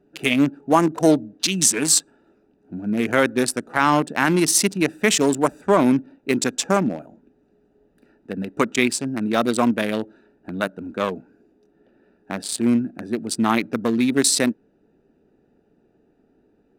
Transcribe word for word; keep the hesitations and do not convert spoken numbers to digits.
king, one called Jesus. And when they heard this, the crowd and the city officials were thrown into turmoil. Then they put Jason and the others on bail and let them go. As soon as it was night, the believers sent